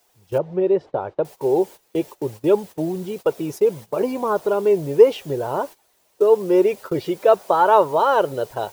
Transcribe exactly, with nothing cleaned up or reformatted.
जब मेरे स्टार्टअप को एक उद्यम पूंजीपति से बड़ी मात्रा में निवेश मिला, तो मेरी खुशी का पारावार न था।